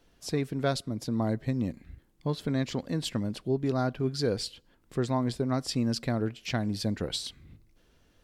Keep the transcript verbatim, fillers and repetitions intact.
safe investments, in my opinion. Most financial instruments will be allowed to exist for as long as they're not seen as counter to Chinese interests.